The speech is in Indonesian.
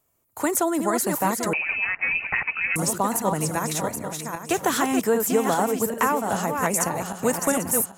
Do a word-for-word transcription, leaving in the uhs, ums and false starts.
Quince only works with factory responsible manufacturing. Get the high-end goods you'll love without the high price tag with Quince.